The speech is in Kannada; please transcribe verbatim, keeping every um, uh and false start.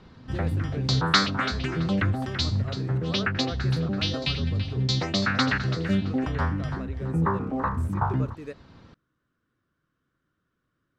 ಪರಿಗಣಿಸುವುದನ್ನು ಬರ್ತಿದೆ.